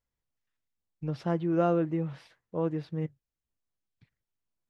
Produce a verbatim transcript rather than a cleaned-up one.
Nos ha ayudado el Dios. Oh, Dios mío.